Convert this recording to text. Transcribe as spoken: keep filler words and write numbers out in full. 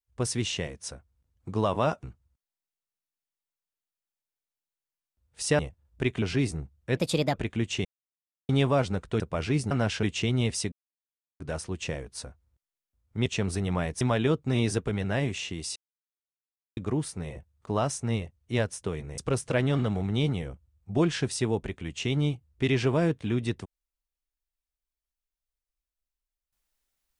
посвящается. Глава Вся прикля жизнь — это череда приключений. И неважно, кто это по жизни, наши приключения всегда случаются. Чем занимается мимолетные и запоминающиеся, грустные, классные и отстойные. По распространенному мнению, больше всего приключений переживают люди